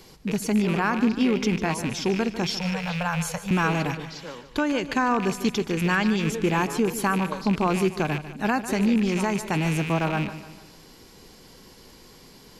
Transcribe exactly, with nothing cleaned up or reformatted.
da sa njim radim i učim pesme Schuberta, Schumana, Brahmsa i Mahlera. To je kao da stičete znanje i inspiraciju od samog kompozitora. Rad sa njim je zaista nezaboravan.